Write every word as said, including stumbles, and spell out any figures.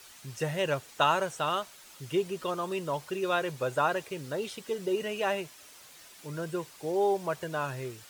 जंहिं रफ़्तार सां गिग इकोनॉमी नौकरीअ वारे बज़ार खे नईं शिकिल ॾेई रही आहे, उन जो को मटु न आहे।